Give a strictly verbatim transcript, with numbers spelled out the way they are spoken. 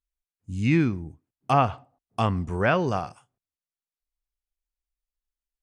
U, a, umbrella.